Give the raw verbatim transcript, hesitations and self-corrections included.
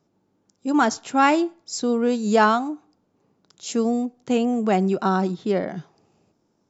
you must try Shan Rui Yao Cai Tang when you are here